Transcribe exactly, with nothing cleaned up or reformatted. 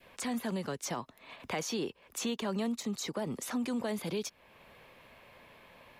찬성을 거쳐 다시 지경연 춘추관 성균관사를